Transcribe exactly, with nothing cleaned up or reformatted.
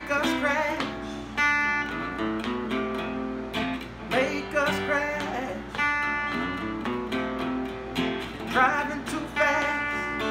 us crash, make us crash, driving too fast.